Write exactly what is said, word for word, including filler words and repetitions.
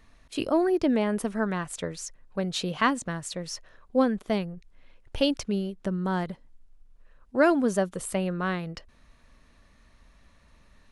She only demands of her masters, when she has masters, one thing: paint me the mud. Rome was of the same mind.